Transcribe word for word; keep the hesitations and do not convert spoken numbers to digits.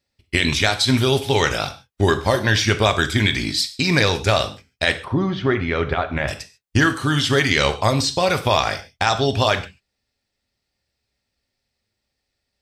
In Jacksonville, Florida. For partnership opportunities, email Doug at cruise radio dot net. Hear Cruise Radio on Spotify, Apple Podcasts.